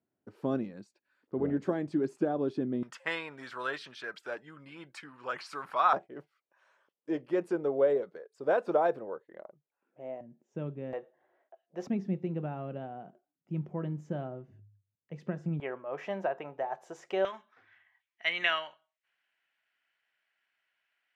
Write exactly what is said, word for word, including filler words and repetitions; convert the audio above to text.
the funniest. But when right. you're trying to establish and maintain these relationships that you need to like survive, it gets in the way of it. So that's what I've been working on. Man, so good. This makes me think about uh, the importance of expressing your emotions. I think that's a skill. And you know,